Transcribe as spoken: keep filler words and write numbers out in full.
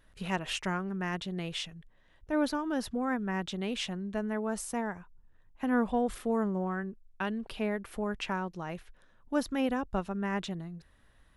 He had a strong imagination. There was almost more imagination than there was Sarah, and her whole forlorn, uncared-for child life was made up of imagining.